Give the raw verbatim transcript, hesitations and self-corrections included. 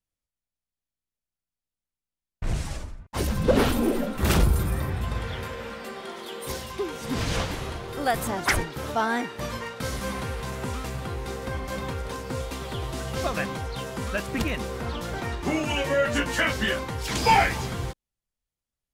Let's have some fun. Well then, let's begin. Who will emerge a champion? Fight!